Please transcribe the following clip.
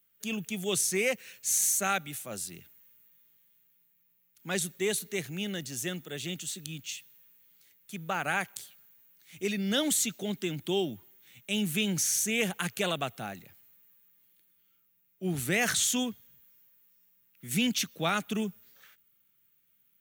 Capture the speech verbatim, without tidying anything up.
aquilo que você sabe fazer. Mas o texto termina dizendo para a gente o seguinte, que Baraque, ele não se contentou em vencer aquela batalha. O verso vinte e quatro